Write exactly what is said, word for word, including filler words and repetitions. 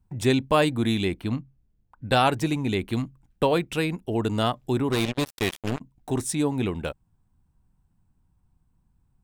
ജൽപായ്ഗുരിയിലേക്കും ഡാർജിലിംഗിലേക്കും toy train ഓടുന്ന ഒരു railway സ്റ്റേഷനും കുർസിയോങ്ങിലുണ്ട്.